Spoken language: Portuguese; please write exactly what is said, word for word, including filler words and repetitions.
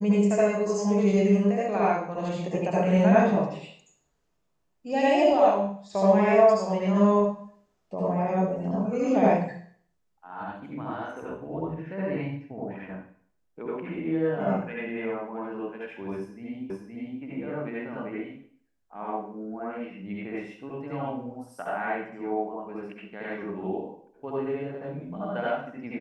medida essa posição de dedo no teclado, quando a gente está aprendendo as notas. E aí é igual, sol maior, sol menor, tom maior, menor, e vai. Ah, que massa, boa, diferente, poxa. Eu queria é. aprender algumas outras coisas e, e queria ver também algumas dicas. Se tu tem algum site ou alguma coisa que te ajudou, poderia até me mandar se